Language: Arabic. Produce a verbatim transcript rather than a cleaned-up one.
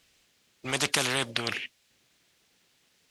الميديكال ريب دول.